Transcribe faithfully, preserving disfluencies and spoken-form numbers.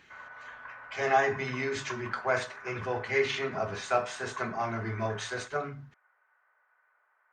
Can I be used to request invocation of a subsystem on a remote system?